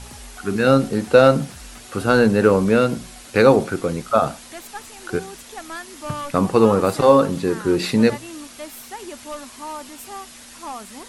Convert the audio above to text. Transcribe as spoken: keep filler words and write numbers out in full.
그러면 일단 부산에 내려오면 배가 고플 거니까 그 남포동을 가서 이제 그 시내